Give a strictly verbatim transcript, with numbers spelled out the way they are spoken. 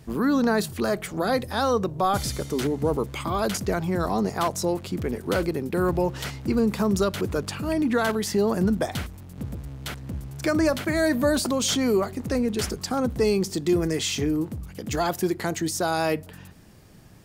Really nice flex right out of the box. Got those little rubber pods down here on the outsole, keeping it rugged and durable. Even comes up with a tiny driver's heel in the back. It's gonna be a very versatile shoe. I can think of just a ton of things to do in this shoe. I could drive through the countryside,